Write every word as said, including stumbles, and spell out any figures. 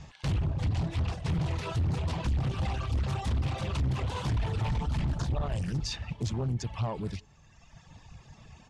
Client is willing to part with